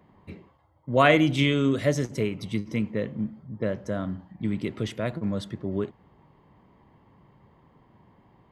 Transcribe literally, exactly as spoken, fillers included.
Why did you hesitate? Did you think that that um, you would get pushback, or most people would?